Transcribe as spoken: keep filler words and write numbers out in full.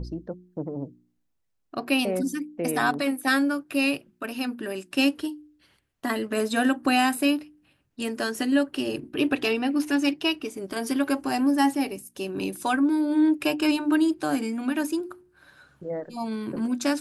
saborcito. Ok, entonces estaba Este, pensando que, por ejemplo, el queque, tal vez yo lo pueda hacer y entonces lo que, y porque a mí me gusta hacer queques, entonces lo que podemos hacer es que me formo un queque bien bonito del número cinco cierto. con muchas